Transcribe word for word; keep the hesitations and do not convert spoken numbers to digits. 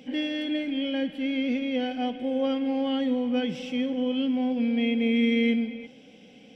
التي هي أقوم ويبشر المؤمنين